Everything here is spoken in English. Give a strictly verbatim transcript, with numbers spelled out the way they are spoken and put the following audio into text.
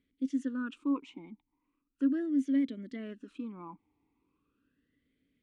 It is a large fortune. The will was read on the day of the funeral.